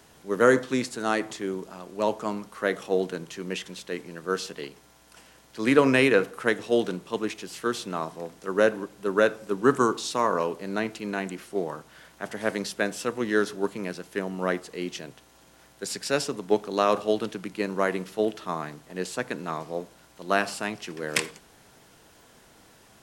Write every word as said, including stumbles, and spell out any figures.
We're very pleased tonight to uh, welcome Craig Holden to Michigan State University. Toledo native Craig Holden published his first novel, The, Red, the, Red, the River Sorrow, in nineteen ninety-four, after having spent several years working as a film rights agent. The success of the book allowed Holden to begin writing full-time, and his second novel, The Last Sanctuary,